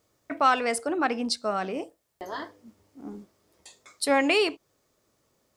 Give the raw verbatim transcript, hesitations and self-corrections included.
పాలు వేసుకొని మరిగించుకోవాలి చూడండి.